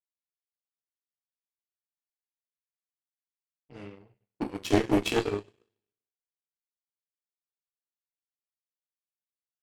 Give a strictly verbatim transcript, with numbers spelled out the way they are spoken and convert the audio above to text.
हम्म, पूछिए पूछिए तो।